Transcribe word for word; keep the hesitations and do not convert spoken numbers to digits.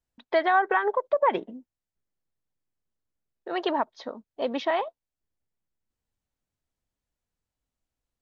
ঘুরতে যাওয়ার প্ল্যান করতে পারি? তুমি কি ভাবছো এই বিষয়ে?